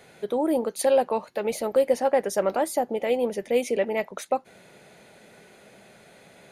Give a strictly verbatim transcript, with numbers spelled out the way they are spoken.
uuringud selle kohta, mis on kõige sagedasemad asjad, mida inimesed reisile minekuks pakuvad.